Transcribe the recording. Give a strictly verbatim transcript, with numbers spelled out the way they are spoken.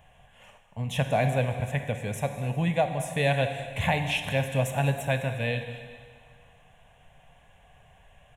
Und Chapter eins ist einfach perfekt dafür. Es hat eine ruhige Atmosphäre, kein Stress, du hast alle Zeit der Welt.